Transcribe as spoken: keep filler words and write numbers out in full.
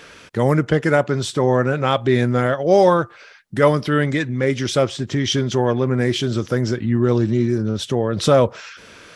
going to pick it up in the store and it not being there, or going through and getting major substitutions or eliminations of things that you really needed in the store. And so